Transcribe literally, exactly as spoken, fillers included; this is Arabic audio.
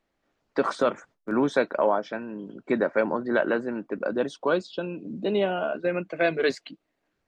تخسر فلوسك او عشان كده، فاهم قصدي؟ لا، لازم تبقى دارس كويس عشان الدنيا زي ما انت فاهم ريسكي.